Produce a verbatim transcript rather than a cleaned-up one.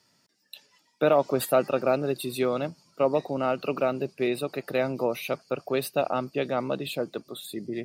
Però quest'altra grande decisione provoca un altro grande peso che crea angoscia per questa ampia gamma di scelte possibili.